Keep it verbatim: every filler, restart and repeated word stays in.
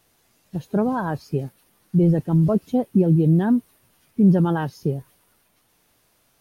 Es troba a Àsia: des de Cambodja i el Vietnam fins a Malàisia.